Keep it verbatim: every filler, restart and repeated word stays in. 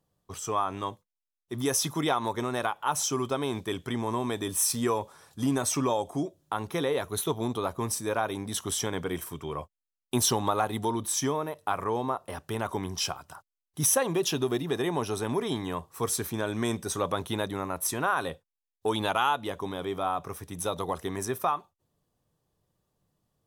scorso anno. E vi assicuriamo che non era assolutamente il primo nome del C E O Lina Suloku, anche lei a questo punto da considerare in discussione per il futuro. Insomma, la rivoluzione a Roma è appena cominciata. Chissà invece dove rivedremo José Mourinho, forse finalmente sulla panchina di una nazionale, o in Arabia come aveva profetizzato qualche mese fa.